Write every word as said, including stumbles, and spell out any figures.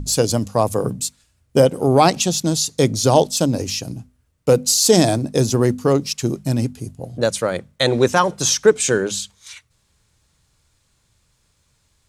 says in Proverbs, that righteousness exalts a nation, but sin is a reproach to any people. That's right. And without the Scriptures,